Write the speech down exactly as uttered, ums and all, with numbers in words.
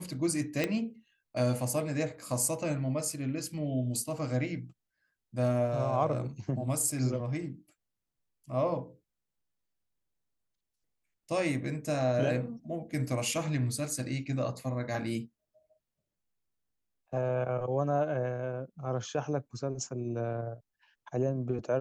الجزء الثاني فصلني ضحك، خاصة الممثل اللي اسمه مصطفى غريب ده، اه، عربي. ممثل بالظبط. رهيب. اه. طيب انت لا. ممكن ترشح لي مسلسل ايه كده اتفرج عليه؟ آه وانا آه هرشح لك مسلسل آه حاليا بيتعرض